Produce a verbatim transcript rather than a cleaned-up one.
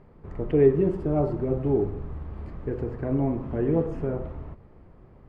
который единственный раз в году этот канон поется